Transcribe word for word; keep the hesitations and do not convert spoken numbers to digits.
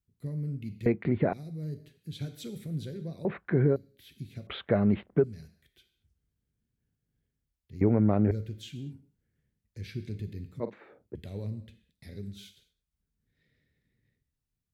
kommen, die tägliche Arbeit, es hat so von selber aufgehört, ich hab's gar nicht bemerkt. Der junge Mann hörte zu, er schüttelte den Kopf, bedauernd, ernst.